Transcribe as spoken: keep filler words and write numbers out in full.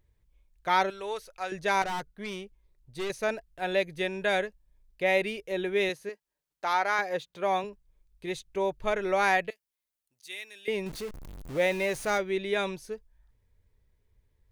Carlos Alazraqui, जेसन Alexander, Cary Elwes, तारा strong, Christopher Lloyd, Jane Lynch, Vanessa Williams.